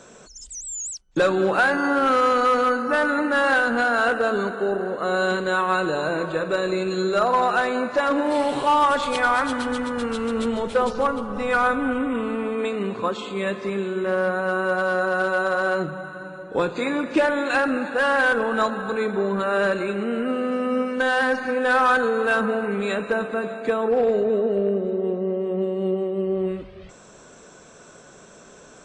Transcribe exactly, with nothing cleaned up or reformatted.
لو أنزلنا هذا القرآن على جبل لرأيته خاشعا متصدعا من خشية الله وتلك الأمثال نضربها للناس لعلهم يتفكرون